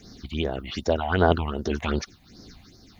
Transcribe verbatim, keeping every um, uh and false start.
iría a visitar a Ana durante el transcurso.